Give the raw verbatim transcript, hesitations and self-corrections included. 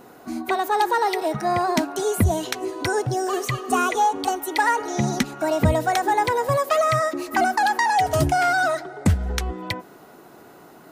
Follow, follow, follow you they go. This year, good news, giant plenty bonding. Go they follow, follow, follow, follow, follow, follow, follow, follow, follow you they go.